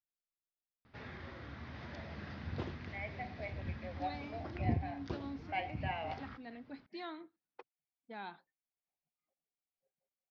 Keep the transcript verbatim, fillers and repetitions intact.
Pues entonces la fulana en cuestión, ya,